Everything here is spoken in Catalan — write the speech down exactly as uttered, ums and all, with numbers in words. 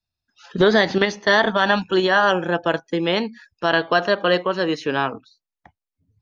Dos anys més tard van ampliar el repartiment per a quatre pel·lícules addicionals.